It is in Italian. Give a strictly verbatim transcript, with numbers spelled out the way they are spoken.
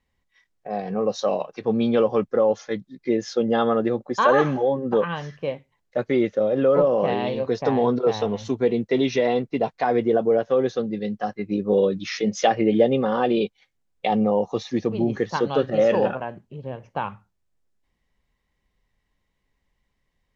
eh, non lo so, tipo Mignolo col prof, eh, che sognavano di conquistare il Ah, mondo, anche. capito? E Ok, loro in ok, questo ok. mondo sono super intelligenti, da cave di laboratorio sono diventati tipo gli scienziati degli animali e hanno costruito Quindi bunker stanno al di sottoterra. sopra in realtà.